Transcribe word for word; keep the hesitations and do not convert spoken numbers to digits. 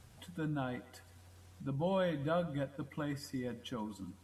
To the night, the boy dug at the place he had chosen.